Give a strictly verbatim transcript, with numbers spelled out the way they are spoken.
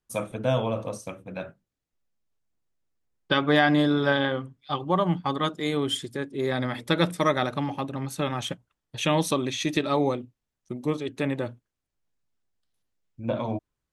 تأثر في ده ولا تأثر في ده. طب يعني ال- اخبار المحاضرات ايه والشيتات ايه؟ يعني محتاج اتفرج على كام محاضرة مثلا عشان عشان اوصل للشيت الاول في الجزء التاني ده. لا،